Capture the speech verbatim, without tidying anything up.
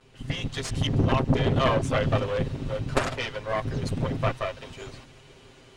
Feet just keep locked in. Oh, sorry, by the way, the concave and rocker is zero point five five inches.